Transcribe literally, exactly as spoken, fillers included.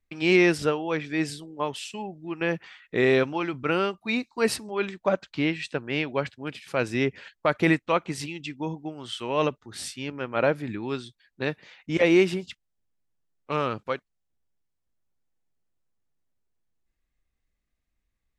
bolonhesa ou às vezes um ao sugo, né? É, molho branco e com esse molho de quatro queijos também. Eu gosto muito de fazer com aquele toquezinho de gorgonzola por cima, é maravilhoso, né? E aí a gente, ah, pode